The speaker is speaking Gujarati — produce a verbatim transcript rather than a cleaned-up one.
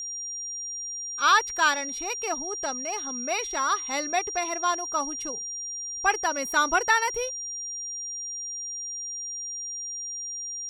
આ જ કારણ છે કે હું તમને હંમેશા હેલ્મેટ પહેરવાનું કહું છું, પણ તમે સાંભળતા નથી.